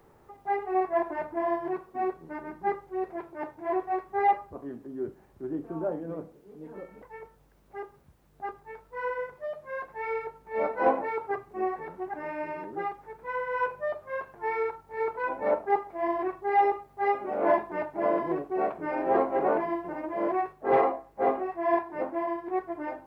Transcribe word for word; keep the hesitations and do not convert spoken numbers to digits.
有有些现在那种。